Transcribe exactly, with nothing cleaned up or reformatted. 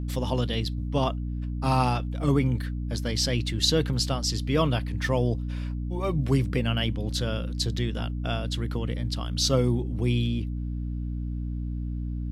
for the holidays, but uh, owing, as they say, to circumstances beyond our control, we've been unable to to do that, uh, to record it in time. So we